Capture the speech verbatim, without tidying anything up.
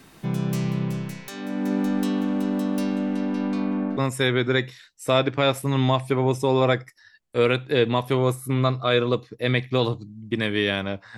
S B direkt Sadi Payaslı'nın mafya babası olarak öğret e, mafya babasından ayrılıp emekli olup bir nevi yani.